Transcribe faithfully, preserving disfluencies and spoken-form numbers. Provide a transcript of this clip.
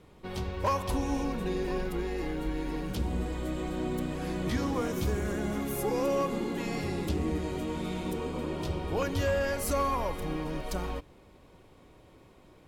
You were there for me. Onye zọpụta